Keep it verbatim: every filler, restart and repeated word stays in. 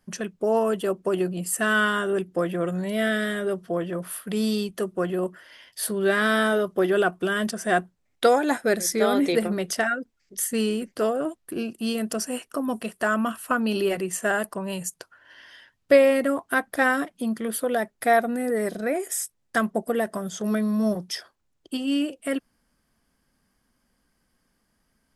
mucho el pollo, pollo guisado, el pollo horneado, pollo frito, pollo sudado, pollo a la plancha, o sea, todas las De todo versiones tipo. desmechadas, sí, todo. Y, y entonces es como que estaba más familiarizada con esto. Pero acá incluso la carne de res tampoco la consumen mucho. Y el